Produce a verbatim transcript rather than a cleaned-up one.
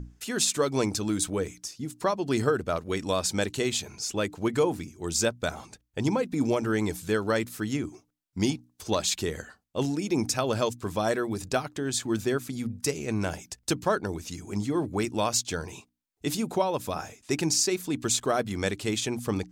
If you're struggling to lose weight, you've probably heard about weight loss medications like Wegovy or Zepbound, and you might be wondering if they're right for you. Meet PlushCare, a leading telehealth provider with doctors who are there for you day and night to partner with you in your weight loss journey. If you qualify, they can safely prescribe you medication from the